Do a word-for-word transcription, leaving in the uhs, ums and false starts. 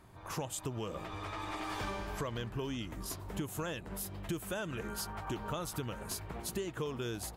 across the world. From employees to friends to families to customers, stakeholders